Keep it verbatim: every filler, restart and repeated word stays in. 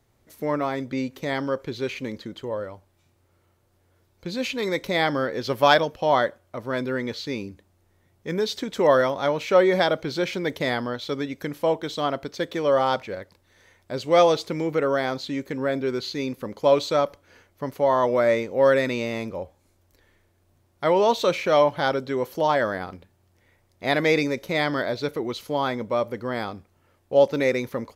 four nine B camera positioning tutorial. Positioning the camera is a vital part of rendering a scene. In this tutorial, I will show you how to position the camera so that you can focus on a particular object, as well as to move it around so you can render the scene from close-up, from far away, or at any angle. I will also show how to do a fly-around, animating the camera as if it was flying above the ground, alternating from